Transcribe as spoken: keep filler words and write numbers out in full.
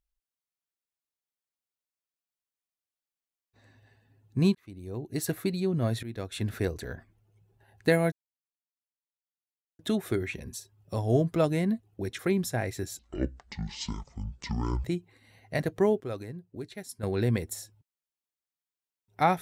Neat Video is a video noise reduction filter. There are two versions, a home plugin which frame sizes up to seven twenty and a pro plugin which has no limits. After